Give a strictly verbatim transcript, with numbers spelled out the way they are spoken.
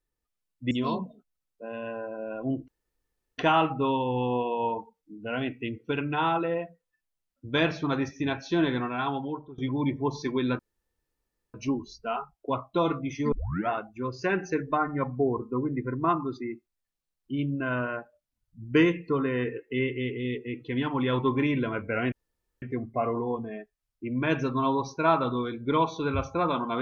Sì. eh, un caldo veramente infernale verso una destinazione che non eravamo molto sicuri fosse quella giusta, quattordici ore di viaggio senza il bagno a bordo, quindi fermandosi in eh, bettole e, e- e- e chiamiamoli autogrill, ma è veramente un parolone in mezzo ad un'autostrada dove il grosso della strada non aveva